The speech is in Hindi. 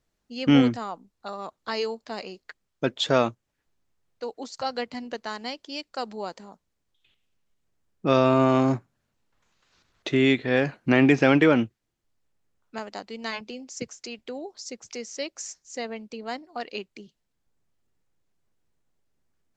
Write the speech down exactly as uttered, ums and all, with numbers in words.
ये वो हम्म। था, अ, आयोग था एक। अच्छा। तो उसका गठन बताना है कि ये कब हुआ था। अ, ठीक है। Nineteen seventy one. मैं बताती हूँ, nineteen sixty two, sixty six, seventy one और एटी।